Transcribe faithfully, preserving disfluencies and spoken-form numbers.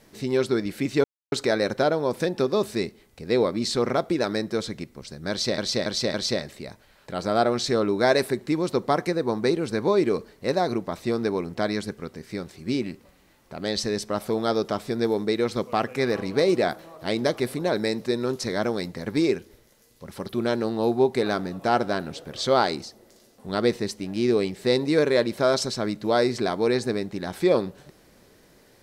Veciños do edificio que alertaron ao ciento doce, que deu aviso rapidamente aos equipos de emerxencia. Trasladáronse ao lugar efectivos do Parque de Bombeiros de Boiro e da Agrupación de Voluntarios de Protección Civil. Tamén se desplazou unha dotación de bombeiros do Parque de Ribeira, aínda que finalmente non chegaron a intervir. Por fortuna non houbo que lamentar danos persoais. Unha vez extinguido o incendio e realizadas as habituais labores de ventilación,